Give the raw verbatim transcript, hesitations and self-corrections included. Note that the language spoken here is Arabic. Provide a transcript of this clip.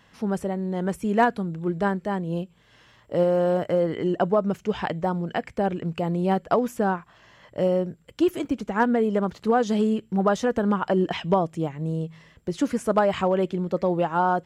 مثلا مسيلاتهم ببلدان تانية الأبواب مفتوحة قدامهم أكتر، الإمكانيات أوسع. كيف أنت بتتعاملي لما بتتواجهي مباشرة مع الإحباط؟ يعني بتشوفي الصبايا حواليك المتطوعات